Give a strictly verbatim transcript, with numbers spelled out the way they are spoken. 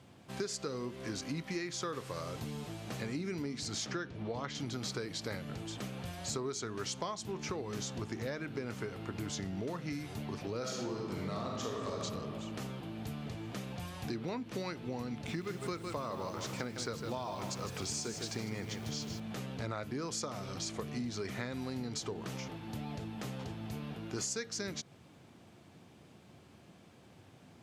This stove is E P A certified and even meets the strict Washington state standards. So it's a responsible choice with the added benefit of producing more heat with less wood than non-certified stoves. The one point one cubic foot firebox can accept logs up to sixteen inches, an ideal size for easily handling and storage. The six inch